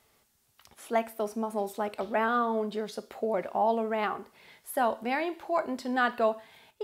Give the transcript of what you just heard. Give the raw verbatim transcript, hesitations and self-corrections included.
Flex those muscles like around your support, all around. So very important to not go